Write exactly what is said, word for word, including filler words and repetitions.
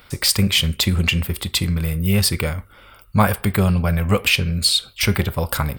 extinction two hundred fifty-two million years ago might have begun when eruptions triggered a volcanic